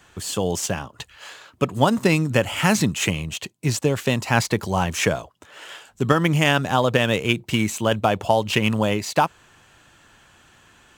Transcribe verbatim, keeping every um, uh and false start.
soul sound. But one thing that hasn't changed is their fantastic live show. The Birmingham, Alabama eight-piece led by Paul Janeway stopped